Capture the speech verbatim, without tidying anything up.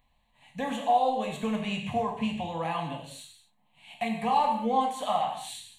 There's always going to be poor people around us. And God wants us